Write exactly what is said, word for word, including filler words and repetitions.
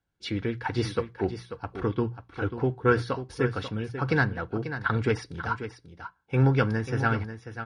지위를 가질 수 없고 앞으로도 결코 그럴 수 없을 것임을 확인한다고 강조했습니다. 핵무기 없는 세상을